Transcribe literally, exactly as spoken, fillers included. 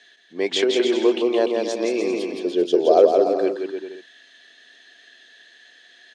Make sure that you're looking at these names because there's a lot of really good